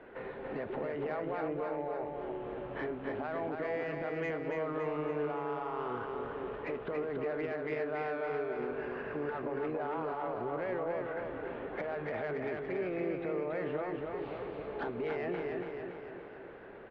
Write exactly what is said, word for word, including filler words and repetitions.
Después ya cuando empezaron que también por la, esto de que había que dar una comida a los moreros, era el de Jerez y todo eso, también.